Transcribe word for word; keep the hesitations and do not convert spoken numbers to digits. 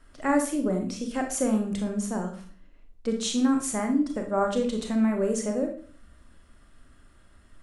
As he went, he kept saying to himself, "Did she not send that Roger to turn my ways hither?"